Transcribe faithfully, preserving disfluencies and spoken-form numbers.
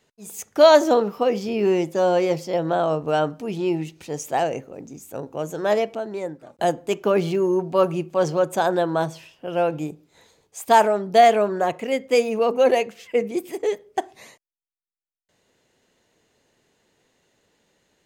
I z kozą chodziły, to jeszcze mało byłam. Później już przestały chodzić z tą kozą, ale pamiętam. A ty koziu ubogi, pozłocane masz rogi. Starą derą nakryty i ogonek przybity.